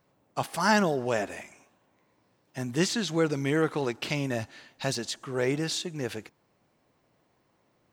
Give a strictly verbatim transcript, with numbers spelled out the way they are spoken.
a final wedding. And this is where the miracle at Cana has its greatest significance.